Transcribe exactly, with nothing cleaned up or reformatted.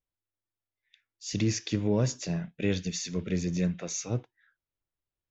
Сирийские власти, прежде всего президент Асад,